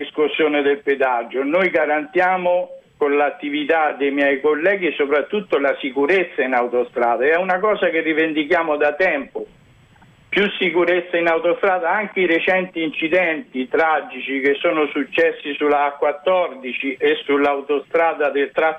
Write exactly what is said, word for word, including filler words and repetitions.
riscossione del pedaggio. Noi garantiamo con l'attività dei miei colleghi soprattutto la sicurezza in autostrada, è una cosa che rivendichiamo da tempo. Più sicurezza in autostrada, anche i recenti incidenti tragici che sono successi sulla A quattordici e sull'autostrada del tratto